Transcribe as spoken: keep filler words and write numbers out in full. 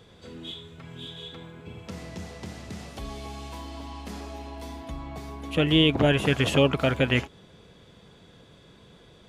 चलिए एक बार इसे रिसोर्ट करके देख।